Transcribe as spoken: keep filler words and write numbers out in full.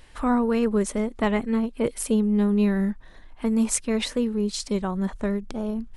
Far away was it that at night it seemed no nearer, and they scarcely reached it on the third day.